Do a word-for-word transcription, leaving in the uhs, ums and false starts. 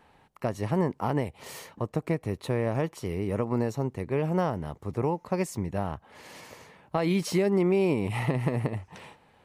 까지 하는 안에 어떻게 대처해야 할지 여러분의 선택을 하나하나 보도록 하겠습니다. 아, 이지연님이